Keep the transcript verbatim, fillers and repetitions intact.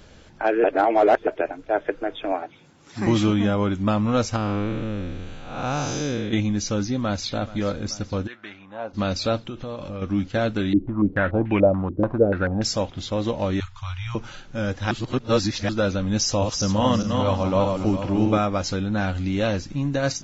از ادام والا دارم در خدمت شما هستم. بزرگوارید، ممنون از هم. بهینه سازی مصرف یا استفاده بهینه از مصرف دو تا رویکرد داره. یکی رویکردهای بلند مدت در زمینه ساخت و ساز و آیه کاری و تحقیقات در زمینه ساختمان و حالا خودرو و وسایل نقلیه از این دست